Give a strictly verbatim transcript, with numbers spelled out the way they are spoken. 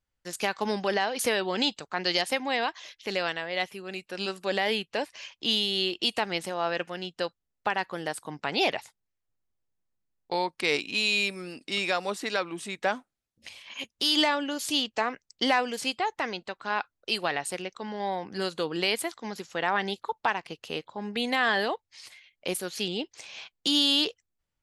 Entonces queda como un volado y se ve bonito. Cuando ya se mueva, se le van a ver así bonitos los voladitos y, y también se va a ver bonito para con las compañeras. Ok, y, mm, y digamos si la blusita. Y la blusita, la blusita también toca igual hacerle como los dobleces, como si fuera abanico, para que quede combinado, eso sí. Y